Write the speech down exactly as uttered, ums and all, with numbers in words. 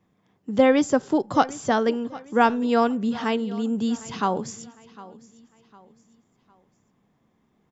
there is a food court selling Ramyeon behind Lindy's house.